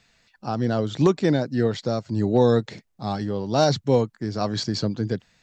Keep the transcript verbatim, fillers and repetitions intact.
I mean, I was looking at your stuff and your work. Uh, your last book is obviously something that